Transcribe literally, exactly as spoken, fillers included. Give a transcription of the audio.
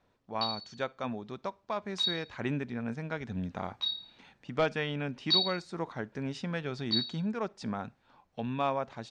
와, 두 작가 모두 떡밥 회수의 달인들이라는 생각이 듭니다. 비바제이는 뒤로 갈수록 갈등이 심해져서 읽기 힘들었지만 엄마와 다시